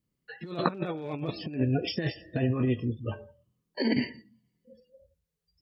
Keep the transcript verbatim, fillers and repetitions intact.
yo'la qanday bo'lgan bo'lsa shuni majburiyatimiz bor.